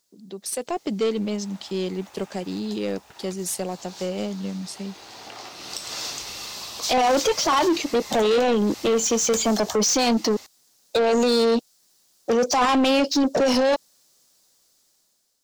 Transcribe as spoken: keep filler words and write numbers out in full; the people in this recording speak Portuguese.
do setup dele mesmo, que ele trocaria, porque às vezes, sei lá, tá velho, não sei. É, o teclado que eu dei pra ele, esse sessenta por cento, ele, ele tá meio que emperrando